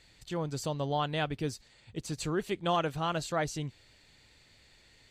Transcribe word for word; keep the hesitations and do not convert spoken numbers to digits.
Joins us on the line now because it's a terrific night of harness racing.